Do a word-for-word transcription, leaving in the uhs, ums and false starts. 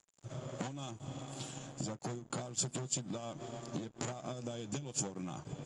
Ona za koju Karl se pročitla je, pra, da je delotvorna,